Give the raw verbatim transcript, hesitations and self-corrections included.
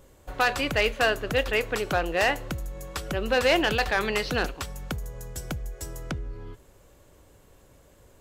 சப்பாத்தி தயிர் சாதத்துக்கு ட்ரை பண்ணி பாருங்க. ரொம்பவே நல்ல காம்பினேஷனா இருக்கும்.